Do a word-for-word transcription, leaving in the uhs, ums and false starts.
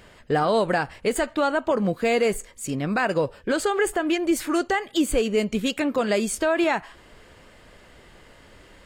La obra es actuada por mujeres, sin embargo, los hombres también disfrutan y se identifican con la historia.